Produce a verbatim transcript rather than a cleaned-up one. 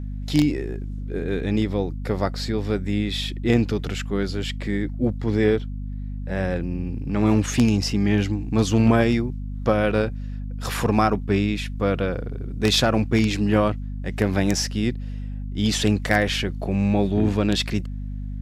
que uh, Aníbal Cavaco Silva diz, entre outras coisas, que o poder uh, não é um fim em si mesmo, mas um meio para reformar o país, para deixar um país melhor a quem vem a seguir, e isso encaixa como uma luva nas críticas